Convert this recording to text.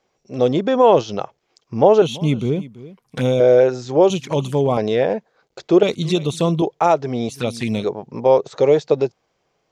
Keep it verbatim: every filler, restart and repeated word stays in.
No niby można. Możesz niby e, złożyć odwołanie, które idzie do sądu administracyjnego, bo skoro jest to de-